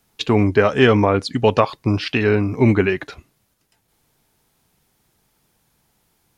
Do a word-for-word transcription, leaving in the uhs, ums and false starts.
Richtung der ehemals überdachten Stelen umgelegt.